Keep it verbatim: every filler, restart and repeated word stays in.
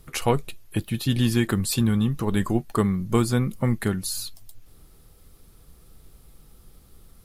Krautrock est utilisé comme synonyme pour des groupes comme Bösen Onkelz.